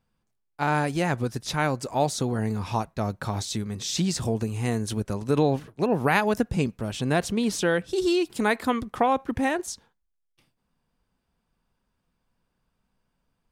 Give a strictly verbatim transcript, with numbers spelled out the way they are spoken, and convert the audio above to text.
Uh, yeah, but the child's also wearing a hot dog costume, and she's holding hands with a little little rat with a paintbrush, and that's me, sir. Hee hee, can I come crawl up your pants?